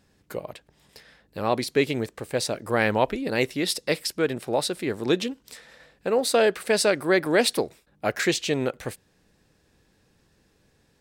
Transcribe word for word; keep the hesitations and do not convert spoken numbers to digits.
God. Now, I'll be speaking with Professor Graham Oppy, an atheist, expert in philosophy of religion, and also Professor Greg Restall, a Christian professor.